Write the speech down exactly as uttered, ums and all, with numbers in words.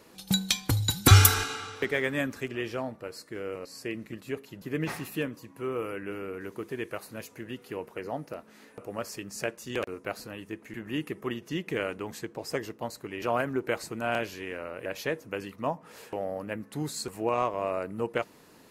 Kagane intrigue les gens parce que c'est une culture qui, qui démystifie un petit peu le, le côté des personnages publics qu'ils représentent. Pour moi, c'est une satire de personnalités publiques et politiques. Donc c'est pour ça que je pense que les gens aiment le personnage et, euh, et achètent, basiquement. On aime tous voir euh, nos personnages.